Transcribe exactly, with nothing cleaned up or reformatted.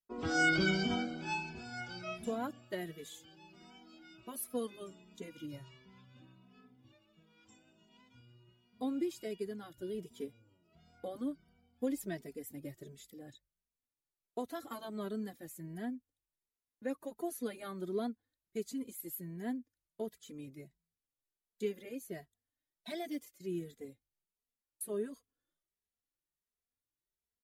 Fuad Dərviş, Fosforlu Cevriyə. on beş dəqiqədən artıq idi ki, onu polis məntəqəsinə gətirmişdilər. Otaq adamların nəfəsindən və kokosla yandırılan peçin istisindən ot kimi idi. Cevriyə isə hələ də titriyirdi. Soyuq